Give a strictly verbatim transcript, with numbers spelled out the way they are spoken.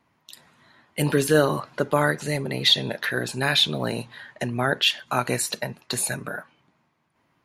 In Brazil, the bar examination occurs nationally in March, August and December.